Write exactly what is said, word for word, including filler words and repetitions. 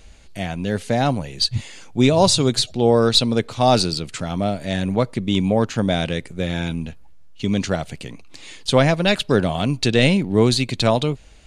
and their families. We also explore some of the causes of trauma and what could be more traumatic than human trafficking. So I have an expert on today, Rosie Cataldo.